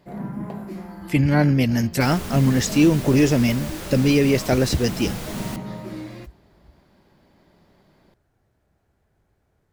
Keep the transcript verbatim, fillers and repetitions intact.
Finalment entrà al monestir on, curiosament, també hi havia estat la seva tia.